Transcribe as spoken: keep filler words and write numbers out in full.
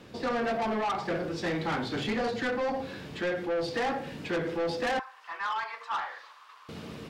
Still end up on the rock step at the same time. So she does triple, trip, full step, trip, full step, and now I get tired.